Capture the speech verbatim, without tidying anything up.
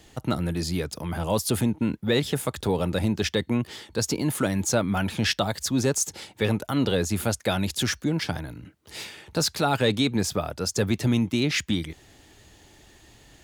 Daten analysiert, um herauszufinden, welche Faktoren dahinter stecken, dass die Influenza manchen stark zusetzt, während andere sie fast gar nicht zu spüren scheinen. Das klare Ergebnis war, dass der Vitamin-D-Spiegel